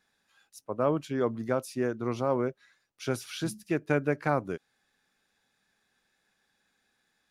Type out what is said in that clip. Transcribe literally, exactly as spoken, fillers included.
spadały, czyli obligacje drożały przez wszystkie te dekady.